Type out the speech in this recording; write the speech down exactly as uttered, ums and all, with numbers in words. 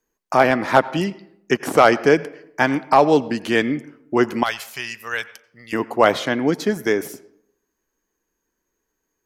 I am happy, excited, and I will begin with my favorite new question, which is this.